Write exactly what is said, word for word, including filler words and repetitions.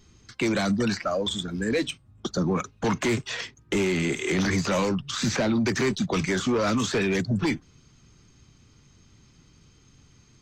quebrando el Estado Social de Derecho. Porque eh, el registrador, si sale un decreto y cualquier ciudadano se debe cumplir.